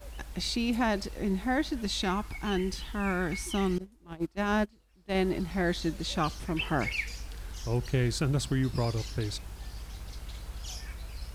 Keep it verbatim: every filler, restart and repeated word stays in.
she had inherited the shop, and her son, my dad, then inherited the shop from her. Okay, so and that's where you brought up, basically.